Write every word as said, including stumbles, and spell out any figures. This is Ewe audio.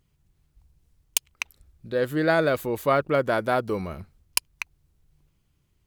Ɖevi la le fofoa kple dada dome.